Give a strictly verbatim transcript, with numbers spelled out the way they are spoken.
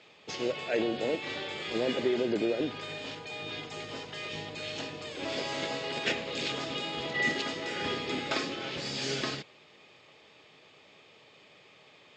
That's what I don't want. I want to be able to go in.